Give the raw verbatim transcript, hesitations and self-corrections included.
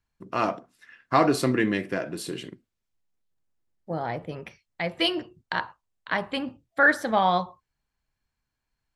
up. How does somebody make that decision? Well, I think, I think, uh, I think, first of all,